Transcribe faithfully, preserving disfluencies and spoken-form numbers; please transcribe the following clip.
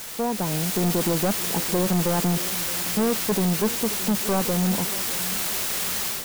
Vorgang, den wir dir jetzt erklären werden, zählt zu den wichtigsten Vorgängen F.